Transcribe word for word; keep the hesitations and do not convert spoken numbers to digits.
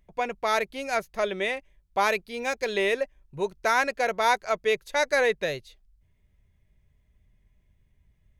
अपन पार्किंग स्थलमे पार्किंगक लेल भुगतान करबाक अपेक्षा करैत अछि।